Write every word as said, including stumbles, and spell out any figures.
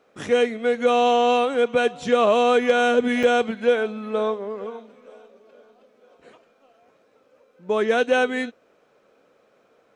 خیمگاه بچه های ابی عبدالله باید همین